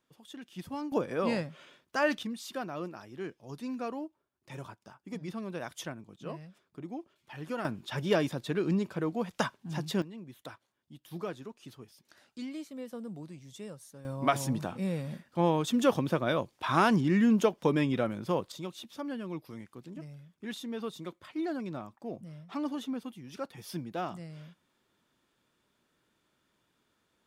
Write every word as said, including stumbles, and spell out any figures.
석 씨를 기소한 거예요. 예. 딸 김 씨가 낳은 아이를 어딘가로 데려갔다. 이게 음. 미성년자 약취라는 거죠. 네. 그리고 발견한 자기 아이 사체를 은닉하려고 했다. 음. 사체 은닉 미수다. 이 두 가지로 기소했습니다. 일, 이심에서는 모두 유죄였어요. 맞습니다. 예. 어, 심지어 검사가요. 반인륜적 범행이라면서 징역 십삼 년형을 구형했거든요. 네. 일 심에서 징역 팔 년형이 나왔고 네. 항소심에서도 유지가 됐습니다. 네.